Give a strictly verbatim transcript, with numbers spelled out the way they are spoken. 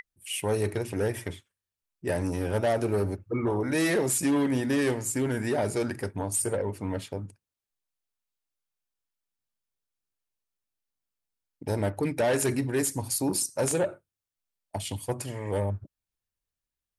شوية كده في الآخر. يعني غادة عادل وهي بتقول له ليه يا وسيوني ليه يا وسيوني، دي عايز أقول لك كانت مؤثرة أوي في المشهد ده. ده أنا كنت عايز أجيب ريس مخصوص أزرق عشان خاطر